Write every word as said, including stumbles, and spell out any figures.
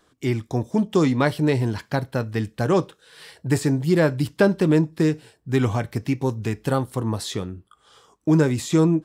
el conjunto de imágenes en las cartas del tarot descendiera distantemente de los arquetipos de transformación. Una visión